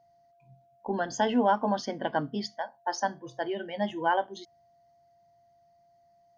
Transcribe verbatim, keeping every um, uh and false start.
Començà a jugar com a centrecampista, passant posteriorment a jugar a la posició de davanter.